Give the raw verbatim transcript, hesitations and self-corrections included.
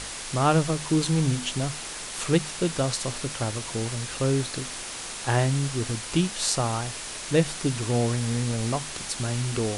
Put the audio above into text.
Marva Kuzminichna flicked the dust off the clavichord and closed it, and with a deep sigh left the drawing-room and locked its main door.